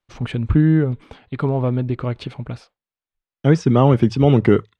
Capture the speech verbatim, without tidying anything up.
fonctionne plus, et comment on va mettre des correctifs en place. Ah oui, c'est marrant, effectivement. Donc, euh,